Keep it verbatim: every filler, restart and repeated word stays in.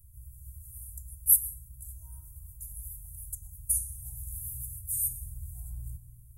It's plum with a bit of teal. It's super warm.